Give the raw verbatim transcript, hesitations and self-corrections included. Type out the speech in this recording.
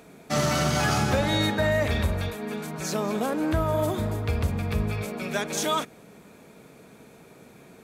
Baby, that's all I know, that you're